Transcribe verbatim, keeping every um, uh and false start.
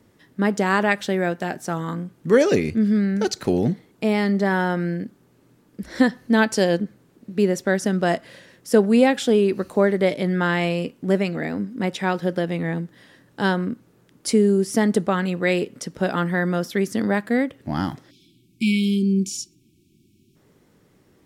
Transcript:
My dad actually wrote that song. Really? Mm-hmm. That's cool. And um, not to be this person, but so we actually recorded it in my living room, my childhood living room, um, to send to Bonnie Raitt to put on her most recent record. Wow. And